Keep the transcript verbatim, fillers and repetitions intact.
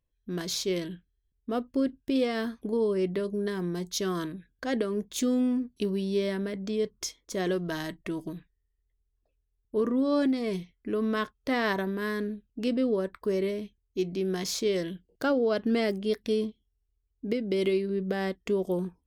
Marshall ma pud peya guu i dog nam macon ka dong cung i wi yeya madit calo bar tuku. Orwone lumak tara man gibi wot kwede i di Marshall ka wot me agiki bibedo i wi bar tuku.